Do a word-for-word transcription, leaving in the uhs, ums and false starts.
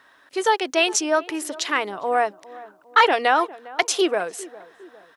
She's like a dainty old piece of china, or a, I don't know, a tea rose.